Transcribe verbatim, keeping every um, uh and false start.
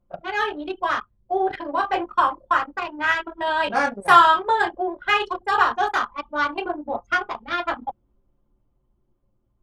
งั้นเอาอย่างนี้ดีกว่ากูถือว่าเป็นของขวัญแต่งงานมึงเลยสองหมื่นกูให้ชุดเจ้าบ่าวเจ้าสาวแอดวานซ์ให้มึงบวกช่างแต่งหน้าทำผม